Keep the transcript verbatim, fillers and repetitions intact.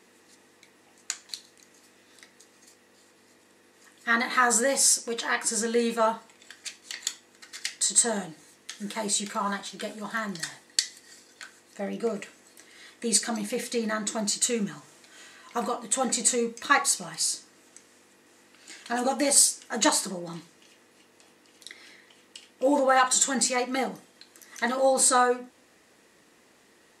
And it has this, which acts as a lever to turn, in case you can't actually get your hand there. Very good. These come in fifteen and twenty-two mil. I've got the twenty-two pipe splice. And I've got this adjustable one. All the way up to twenty-eight mil. And it also